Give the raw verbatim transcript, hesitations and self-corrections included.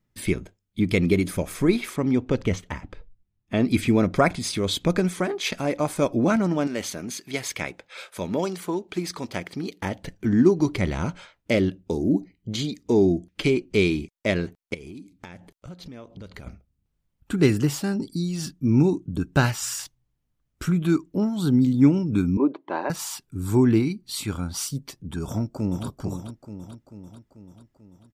field. You can get it for free from your podcast app. And if you want to practice your spoken French, I offer one-on-one lessons via Skype. For more info, please contact me at logokala, L O G O K A L A, at hotmail dot com. Today's lesson is mot de passe. Plus de onze millions de mots de passe volés sur un site de rencontre. rencontre, rencontre, rencontre, rencontre.